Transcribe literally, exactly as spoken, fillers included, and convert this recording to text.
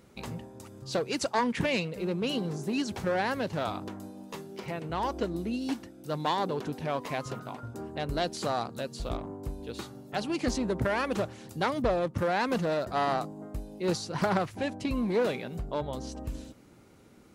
So it's untrained. It means these parameters cannot lead the model to tell cats and dogs. And let's uh, let's uh, just, as we can see, the parameter number of parameter uh, is fifteen million almost.